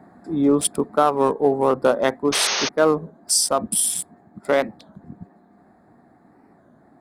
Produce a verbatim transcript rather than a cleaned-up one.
used to cover over the acoustical substrate.